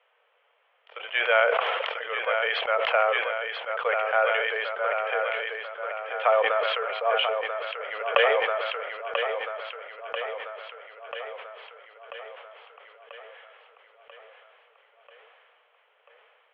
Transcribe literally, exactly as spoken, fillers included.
So to do that, I go to my base map tab, click add new base map, hit tile map service option, give it a name,